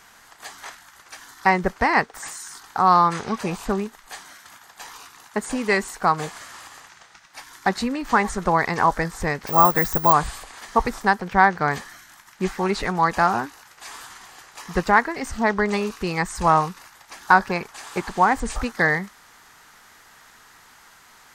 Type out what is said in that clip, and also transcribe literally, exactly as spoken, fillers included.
And the pets. Um, okay, so we... Let's see this comic. A Jimmy finds the door and opens it. Wow, there's a boss. Hope it's not a dragon. You foolish immortal. The dragon is hibernating as well. Okay, it was a speaker.